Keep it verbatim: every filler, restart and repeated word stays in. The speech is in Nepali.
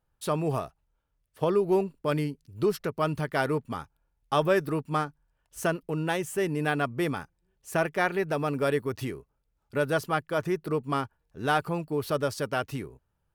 समूह फलुगोङ पनि दुष्ट पन्थका रूपमा अवैध रूपमा सन् उन्नाइस सय निनानब्बेमा सरकारले दमन गरेको थियो र जसमा कथित् रूपमा लाखौँको सदस्यता थियो।